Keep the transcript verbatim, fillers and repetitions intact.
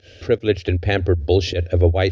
privileged and pampered bullshit of a white